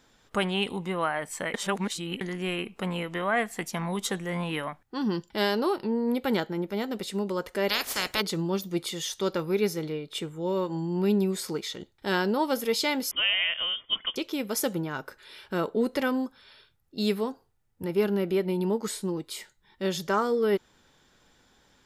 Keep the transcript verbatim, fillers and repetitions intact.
по ней убивается. Чем больше людей по ней убивается, тем лучше для нее. Угу. Э, ну, непонятно, непонятно, почему была такая реакция. Опять же, может быть, что-то вырезали, чего мы не услышали. Э, но возвращаемся в особняк. Э, утром Иво, наверное, бедный, не мог уснуть, ждал